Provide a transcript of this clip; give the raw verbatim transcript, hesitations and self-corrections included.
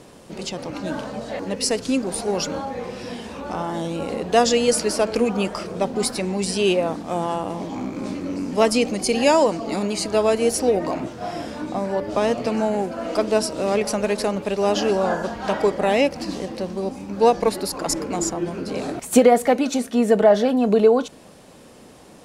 Напечатал книги. Написать книгу сложно. Даже если сотрудник, допустим, музея владеет материалом, он не всегда владеет слогом. Вот, поэтому, когда Александра Александровна предложила вот такой проект, это было, была просто сказка на самом деле. Стереоскопические изображения были очень...